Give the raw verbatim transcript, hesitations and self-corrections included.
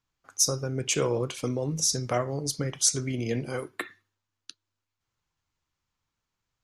Extracts are then matured for months in barrels made of Slovenian oak.